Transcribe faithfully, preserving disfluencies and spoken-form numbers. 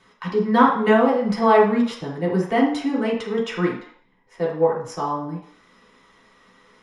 "I did not know it until I reached them, and it was then too late to retreat," said Wharton solemnly.